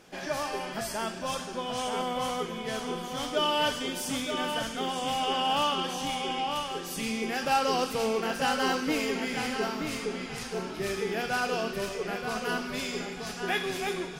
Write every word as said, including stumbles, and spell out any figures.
تصور کن یه روز جدا از این سینه زناشی، سینه برا تو نزنم میمیرم، گریه برا تو نکنم میمیرم. بگو بگو